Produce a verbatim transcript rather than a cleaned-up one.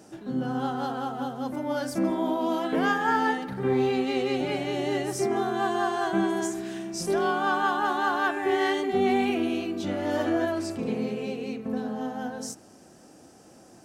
Love was born at Christmas, star and angels gave the